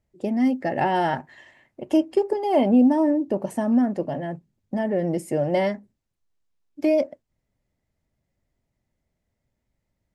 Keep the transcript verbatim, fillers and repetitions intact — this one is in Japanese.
いけないから、結局ね、にまんとかさんまんとかな、なるんですよね。で、